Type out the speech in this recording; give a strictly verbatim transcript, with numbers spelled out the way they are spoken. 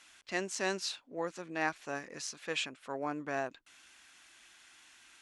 Ten cents worth of naphtha is sufficient for one bed.